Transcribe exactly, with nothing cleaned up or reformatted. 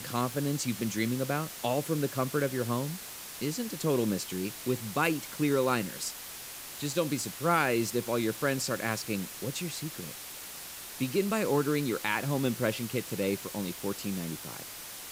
confidence you've been dreaming about, all from the comfort of your home, isn't a total mystery with Byte clear aligners. Just don't be surprised if all your friends start asking, what's your secret? Begin by ordering your at-home impression kit today for only fourteen ninety-five.